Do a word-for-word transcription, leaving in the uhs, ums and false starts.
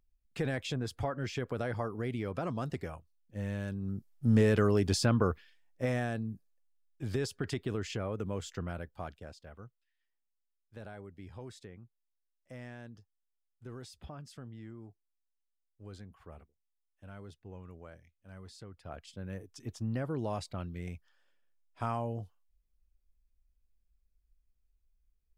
connection, this partnership with iHeartRadio about a month ago in mid, early December. And this particular show, the Most Dramatic Podcast Ever, that I would be hosting, and the response from you was incredible. And I was blown away, and I was so touched. And it's it's never lost on me how